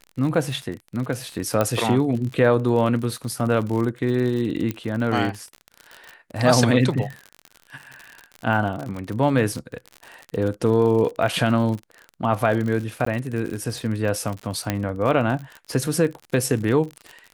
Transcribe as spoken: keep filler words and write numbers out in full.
Nunca assisti, nunca assisti. Só assisti o Pronto. um que é o do ônibus com Sandra Bullock e, e Keanu É. Reeves. Nossa, é muito Realmente. bom. Ah, não, é muito bom mesmo. Eu tô achando uma vibe meio diferente de- desses filmes de ação que estão saindo agora, né? Não sei se você percebeu